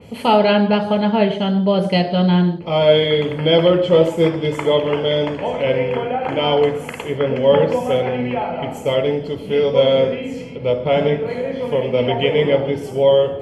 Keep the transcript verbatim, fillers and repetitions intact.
فوراً به خانه هایشان بازگردانند. I've never trusted this government and now it's even worse and it's starting to feel that the panic from the beginning of this war